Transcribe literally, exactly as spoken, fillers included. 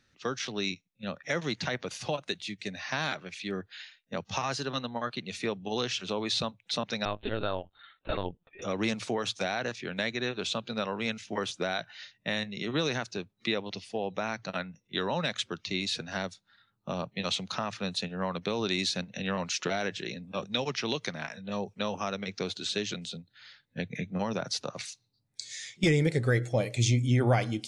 virtually, you know, every type of thought that you can have. If you're, you know, positive on the market and you feel bullish, there's always some something out there that'll that'll uh, reinforce that. If you're negative, there's something that'll reinforce that. And you really have to be able to fall back on your own expertise and have, uh, you know, some confidence in your own abilities and, and your own strategy, and know, know what you're looking at and know know how to make those decisions and ignore that stuff. You know, you make a great point, because you, you're right. You